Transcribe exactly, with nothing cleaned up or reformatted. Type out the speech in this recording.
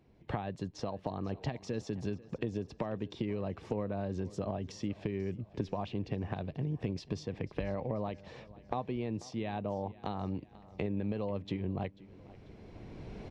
prides itself on. Like Texas is its, is its barbecue, like Florida is its like seafood. Does Washington have anything specific there? Or like I'll be in Seattle um, in the middle of June, like